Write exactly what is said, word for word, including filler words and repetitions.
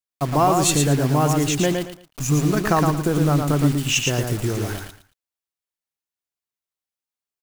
bazı şeylerden vazgeçmek zorunda kaldıklarından tabii ki şikayet ediyorlar.